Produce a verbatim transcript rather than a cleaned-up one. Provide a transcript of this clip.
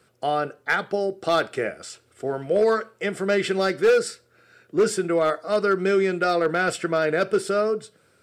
on Apple Podcasts. For more information like this, listen to our other Million Dollar Mastermind episodes